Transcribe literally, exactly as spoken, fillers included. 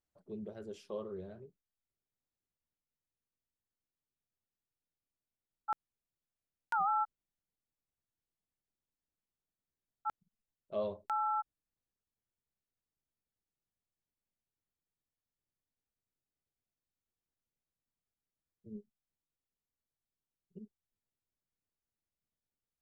تكون بهذا الشر يعني. اه. م-